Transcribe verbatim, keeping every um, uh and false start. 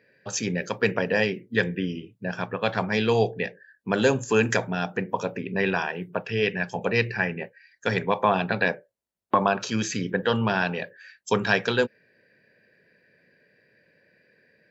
วัคซีนเนี่ยก็เป็นไปได้อย่างดีนะครับแล้วก็ทำให้โลกเนี่ยมันเริ่มฟื้นกลับมาเป็นปกติในหลายประเทศนะของประเทศไทยเนี่ยก็เห็นว่าประมาณตั้งแต่ประมาณ คิว โฟร์ เป็นต้นมาเนี่ยคนไทยก็เริ่ม